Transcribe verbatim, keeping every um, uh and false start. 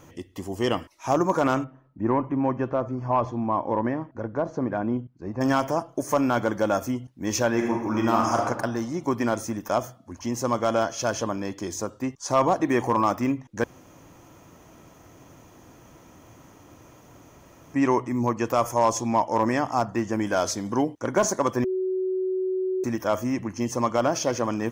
itti fufeera. Haaluma kanaan biiroon dhimma hojjetaa fi hawaasummaa Oromiyaa gargaarsa midhaanii, zayita nyaataa, uffannaa galgalaa fi meeshaalee qulqullinaa harka qalleeyyii godina Arsii Lixaaf bulchiinsa magaalaa Shaashamannee keessatti sababa dhibee koronaatiin biiroo dhimma hojjetaa fi hawaasummaa Oromiyaa aadde Jamiilaa Simbiruu gargaarsa qabatanii Lixaa fi bulchiinsa magaalaa Shaashamannee